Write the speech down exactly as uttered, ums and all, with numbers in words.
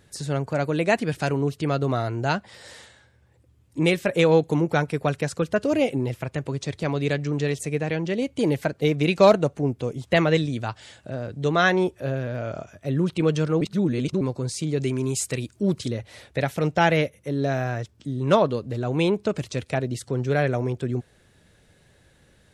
Sono ancora collegati per fare un'ultima domanda. Nel fr- e o comunque anche qualche ascoltatore, nel frattempo che cerchiamo di raggiungere il segretario Angeletti. Nel fr- e vi ricordo appunto il tema dell'I V A. Eh, domani eh, è l'ultimo giorno di luglio, l'ultimo Consiglio dei Ministri utile per affrontare il, il nodo dell'aumento, per cercare di scongiurare l'aumento di un